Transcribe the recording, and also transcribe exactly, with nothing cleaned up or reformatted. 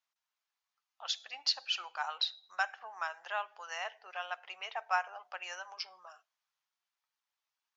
Els prínceps locals van romandre al poder durant la primera part del període musulmà.